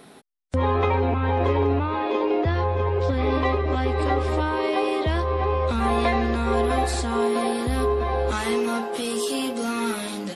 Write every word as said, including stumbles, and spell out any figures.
I'm a Peaky Blinder.